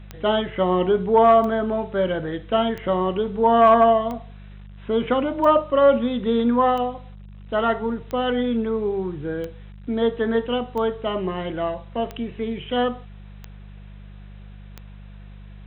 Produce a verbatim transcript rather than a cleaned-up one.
C'est un champ de bois, mais mon père avait un champ de bois. Ce champ de bois produit des noix, ça la goule farineuse. Mais te mettras pas ta main là, parce qu'il s'échappe